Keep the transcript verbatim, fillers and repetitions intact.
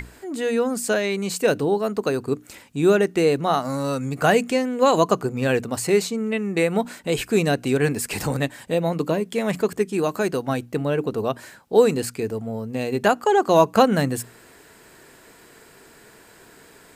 さんじゅうよんさいにしては童顔とかよく言われて、まあ、うん、外見は若く見られると、まあ、精神年齢も低いなって言われるんですけどもね、えー、まあ、ほんと外見は比較的若いとまあ言ってもらえることが多いんですけれどもね、でだからかわかんないんです